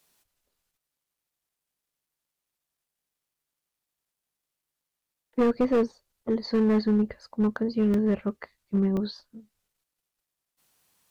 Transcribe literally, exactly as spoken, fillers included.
Creo que esas son las únicas como canciones de rock que me gustan.